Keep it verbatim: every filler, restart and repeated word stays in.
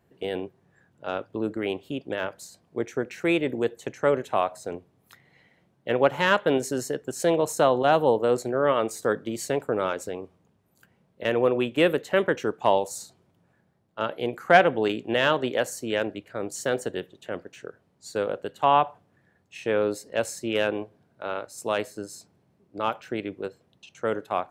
in uh, blue-green heat maps, which were treated with tetrodotoxin. And what happens is at the single cell level, those neurons start desynchronizing. And when we give a temperature pulse, uh, incredibly, now the S C N becomes sensitive to temperature. So at the top shows S C N uh, slices not treated with tetrodotoxin.